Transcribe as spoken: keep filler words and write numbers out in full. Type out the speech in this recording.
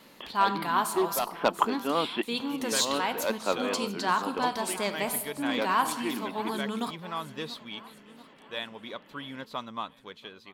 Plan Gas auskurbeln, wegen des Streits mit Putin darüber, dass der Westen Gaslieferungen nur noch